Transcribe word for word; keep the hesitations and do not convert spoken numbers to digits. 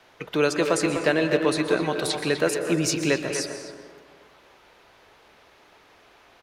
Estructuras que facilitan el depósito de motocicletas y bicicletas.